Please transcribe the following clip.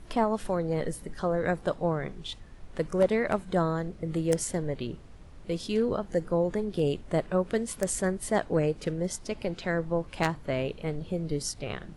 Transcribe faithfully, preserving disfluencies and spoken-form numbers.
California is the color of the orange, the glitter of dawn in the Yosemite, the hue of the Golden Gate that opens the Sunset Way to mystic and terrible Cathay in Hindustan.